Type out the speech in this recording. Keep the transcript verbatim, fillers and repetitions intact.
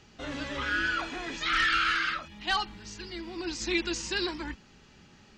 Help the sinning woman see the sin of her